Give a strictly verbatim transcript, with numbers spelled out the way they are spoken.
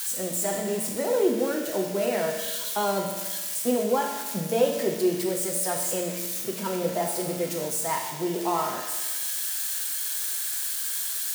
and seventies really weren't aware of, you know, what they could do to assist us in becoming the best individuals that we are.